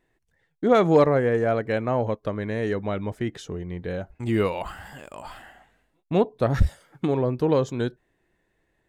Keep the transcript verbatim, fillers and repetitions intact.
Yövuorojen jälkeen nauhoittaminen ei ole maailman fiksuin idea. Joo, joo. Mutta mulla on tulos nyt